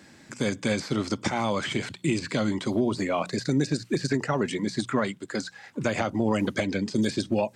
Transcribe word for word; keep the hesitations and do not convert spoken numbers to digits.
there, there's sort of the power shift is going towards the artist. And this is this is encouraging. This is great because they have more independence, and this is what